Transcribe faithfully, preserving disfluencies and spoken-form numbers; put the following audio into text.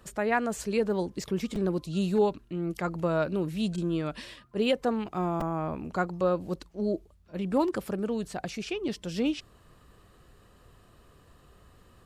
постоянно следовал исключительно вот ее, как бы, ну, видению. При этом, как бы, вот у ребенка формируется ощущение, что женщина